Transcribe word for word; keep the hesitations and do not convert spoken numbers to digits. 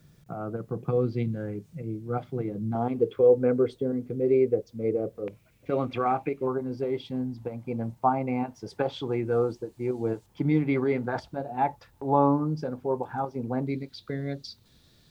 Uh, they're proposing a, a roughly a nine to twelve member steering committee that's made up of philanthropic organizations, banking and finance, especially those that deal with Community Reinvestment Act loans and affordable housing lending experience.